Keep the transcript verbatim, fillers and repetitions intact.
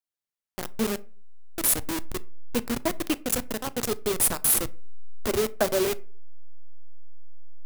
Ricordate che cosa trovate sotto il sasso. Per il tavolino